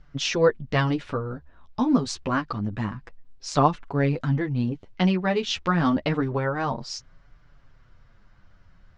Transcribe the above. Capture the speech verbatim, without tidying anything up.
short, downy fur, almost black on the back, soft gray underneath, and a reddish brown everywhere else.